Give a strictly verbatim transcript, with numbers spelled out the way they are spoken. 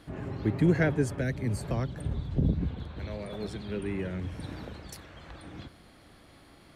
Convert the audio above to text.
We do have this back in stock. I know I wasn't really um,